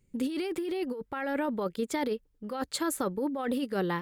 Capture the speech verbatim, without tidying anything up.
ଧୀରେ ଧୀରେ ଗୋପାଳର ବଗିଚାରେ ଗଛ ସବୁ ବଢ଼ିଗଲା ।